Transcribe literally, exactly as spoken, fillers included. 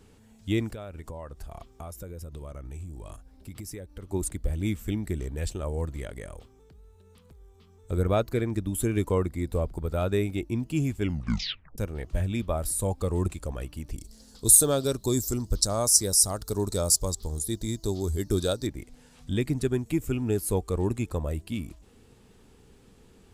ये इनका रिकॉर्ड था। आज तक ऐसा दोबारा नहीं हुआ कि किसी एक्टर को उसकी पहली फिल्म के लिए नेशनल अवार्ड दिया गया हो। अगर बात करें इनके दूसरे रिकॉर्ड की तो आपको बता दें कि इनकी ही फिल्म ने पहली बार सौ करोड़ की कमाई की थी। उस समय अगर कोई फिल्म पचास या साठ करोड़ के आसपास पहुंचती थी तो वो हिट हो जाती थी, लेकिन जब इनकी फिल्म ने सौ करोड़ की कमाई की